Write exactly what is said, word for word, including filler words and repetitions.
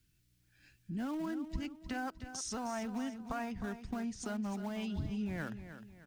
No one picked up, so I went by her place on the way here.